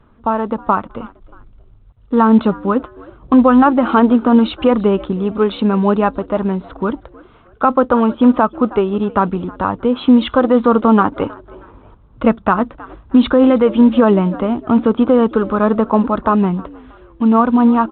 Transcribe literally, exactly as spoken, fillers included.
pară departe. La început, un bolnav de Huntington își pierde echilibrul și memoria pe termen scurt, capătă un simț acut de iritabilitate și mișcări dezordonate. Treptat, mișcările devin violente, însoțite de tulburări de comportament, uneori maniacale.